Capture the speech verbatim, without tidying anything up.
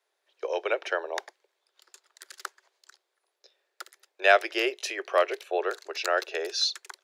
You'll open up Terminal. Navigate to your project folder, which in our case